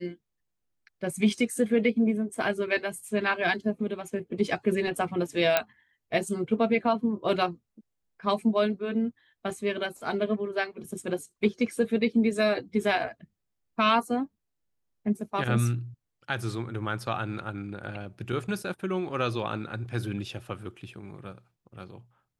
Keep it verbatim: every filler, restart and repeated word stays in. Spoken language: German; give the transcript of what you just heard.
das Wichtigste für dich in diesem, also wenn das Szenario eintreffen würde, was wir für dich, abgesehen jetzt davon, dass wir Essen und Klopapier kaufen oder kaufen wollen würden, was wäre das andere, wo du sagen würdest, das wäre das Wichtigste für dich in dieser, dieser Phase? Phase ähm, also so, du meinst so an, an äh, Bedürfniserfüllung oder so an, an persönlicher Verwirklichung oder, oder so?